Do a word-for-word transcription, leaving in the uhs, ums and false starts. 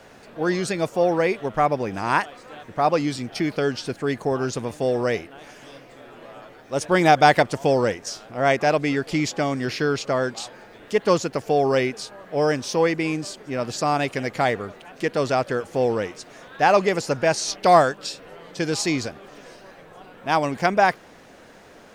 we're using a full rate? We're probably not. You're probably using two-thirds to three-quarters of a full rate. Let's bring that back up to full rates. All right, that'll be your Keystone, your Sure Starts. Get those at the full rates, or in soybeans, you know, the Sonic and the Kyber. Get those out there at full rates. That'll give us the best start to the season. Now, when we come back